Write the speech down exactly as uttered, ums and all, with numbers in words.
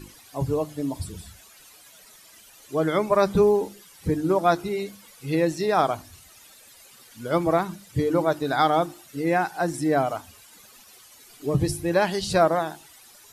أو في وقت مخصوص. والعمرة في اللغة هي الزيارة. العمرة في لغة العرب هي الزيارة، وفي اصطلاح الشرع